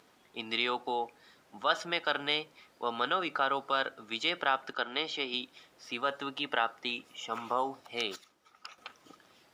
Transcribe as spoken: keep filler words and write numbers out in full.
इंद्रियों को वश में करने व मनोविकारों पर विजय प्राप्त करने से ही शिवत्व की प्राप्ति संभव है।